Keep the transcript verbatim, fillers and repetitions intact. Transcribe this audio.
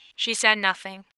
She said nothing.